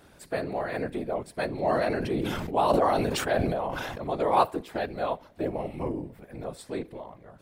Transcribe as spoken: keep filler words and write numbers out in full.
Spend more energy. They'll expend more energy while they're on the treadmill. And when they're off the treadmill, they won't move and they'll sleep longer.